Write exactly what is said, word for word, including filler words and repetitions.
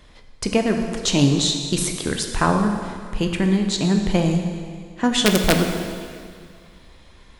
Together with the change, he secures power, patronage, and pay. How shall the public